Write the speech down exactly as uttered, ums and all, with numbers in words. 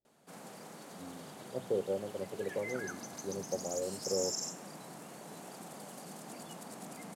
No sé, realmente no sé qué le pone y tiene como adentro